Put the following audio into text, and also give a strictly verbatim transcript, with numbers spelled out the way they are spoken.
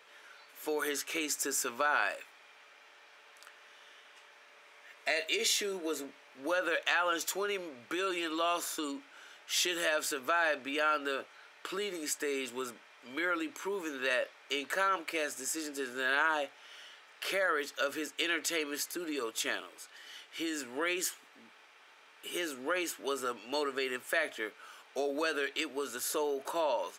for his case to survive. At issue was whether Allen's twenty billion dollars lawsuit should have survived beyond the pleading stage was merely proving that in Comcast's decision to deny carriage of his entertainment studio channels, his race, his race was a motivating factor, or whether it was the sole cause.